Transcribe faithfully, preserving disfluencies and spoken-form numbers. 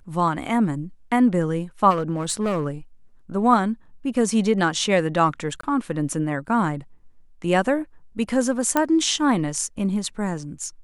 Von Emmen and Billy followed more slowly, the one because he did not share the doctor's confidence in their guide, the other because of a sudden shyness in his presence.